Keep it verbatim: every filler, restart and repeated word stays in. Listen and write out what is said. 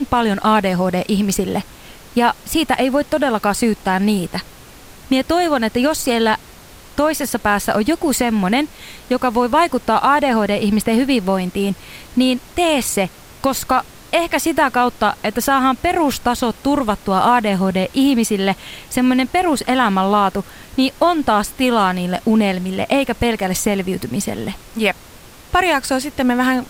paljon A D H D-ihmisille, ja siitä ei voi todellakaan syyttää niitä. Minä toivon, että jos siellä toisessa päässä on joku semmoinen, joka voi vaikuttaa A D H D-ihmisten hyvinvointiin, niin tee se, koska ehkä sitä kautta, että saadaan perustasot turvattua A D H D-ihmisille, semmoinen peruselämänlaatu, niin on taas tilaa niille unelmille, eikä pelkälle selviytymiselle. Jep. Pari jaksoa sitten me vähän